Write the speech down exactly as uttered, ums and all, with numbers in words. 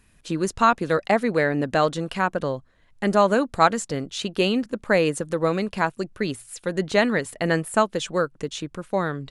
She was popular everywhere in the Belgian capital, and although Protestant, she gained the praise of the Roman Catholic priests for the generous and unselfish work that she performed.